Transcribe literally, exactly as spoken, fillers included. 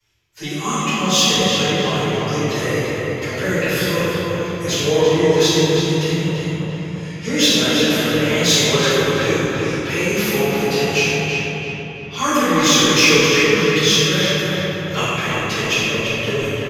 The untaught state played by a complete day, compared to fluid, is more realistic than intended. Here's a method for enhancing whatever you do. Pay full attention. Harvard research shows people get distracted, not paying attention to what you're doing.